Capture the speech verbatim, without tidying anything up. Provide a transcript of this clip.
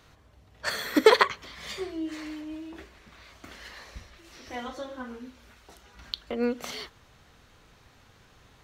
Oké, wat dan gaan we doen?